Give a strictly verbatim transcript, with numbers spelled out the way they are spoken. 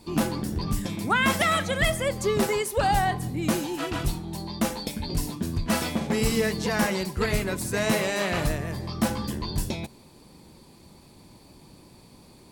Why don't you listen to these words, please? Be a giant grain of sand.